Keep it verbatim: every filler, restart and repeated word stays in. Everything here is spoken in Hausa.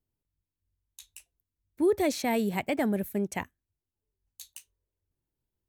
Butar shayi haɗe da murfinta.